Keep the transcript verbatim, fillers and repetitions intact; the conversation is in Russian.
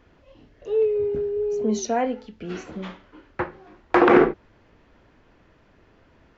смешарики песни